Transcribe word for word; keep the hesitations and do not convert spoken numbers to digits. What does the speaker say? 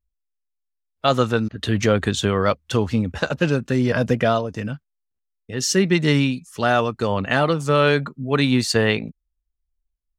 other than the two jokers who are up talking about it at the at the gala dinner. Has C B D flower gone out of vogue? What are you seeing?